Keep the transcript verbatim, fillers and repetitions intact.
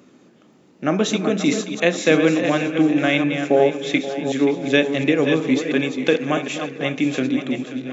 Number sequence is S seven one two nine four six zero Z and date of birth is twenty-third March nineteen seventy-two.